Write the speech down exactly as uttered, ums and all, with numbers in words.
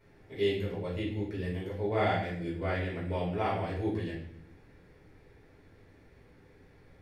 เองก็บอกว่าที่พูดไปอย่างนั้นก็เพราะว่าไอ้หมื่นวัยเนี่ยมันมอมเหล้าให้พูดไปอย่าง